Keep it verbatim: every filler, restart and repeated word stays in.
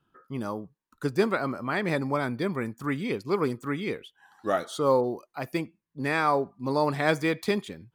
you know, because Denver, um, Miami hadn't won on Denver in three years, literally in three years. Right. So I think now Malone has their attention.